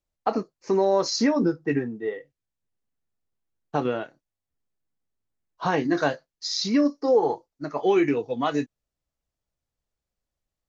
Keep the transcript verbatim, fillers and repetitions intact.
あと、その、塩塗ってるんで、多分、はい、なんか、塩と、なんかオイルをこう混ぜ、